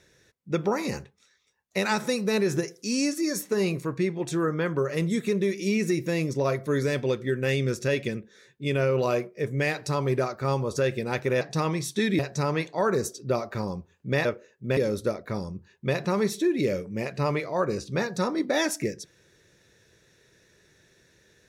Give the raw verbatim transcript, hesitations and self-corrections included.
the brand. And I think that is the easiest thing for people to remember. And you can do easy things like, for example, if your name is taken, you know, like if matt tommy dot com was taken, I could add Tommy Studio, matt tommy artist dot com, matt videos dot com, Matt Tommy Studio, Matt Tommy Artist, Matt Tommy Baskets.